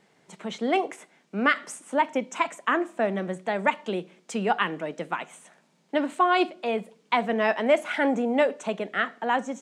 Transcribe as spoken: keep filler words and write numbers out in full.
to push links, maps, selected text and phone numbers directly to your Android device. Number five is Evernote, and this handy note-taking app allows you to